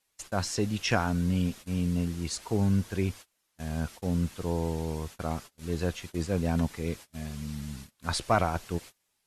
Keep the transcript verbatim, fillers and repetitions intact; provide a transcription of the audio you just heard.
sta sedici anni in, negli scontri eh, contro tra l'esercito israeliano che ehm, ha sparato